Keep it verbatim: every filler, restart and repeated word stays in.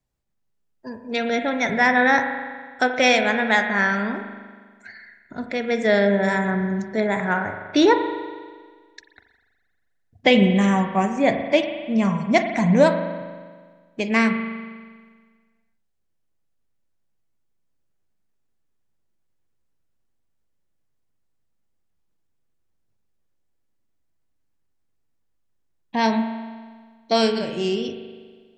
Ừ, nhiều người không nhận ra đâu đó. Ok, vẫn là bà thắng. Ok, bây giờ à, tôi lại hỏi tiếp. Tỉnh nào có diện tích nhỏ nhất cả nước? Việt Nam. Không, tôi gợi ý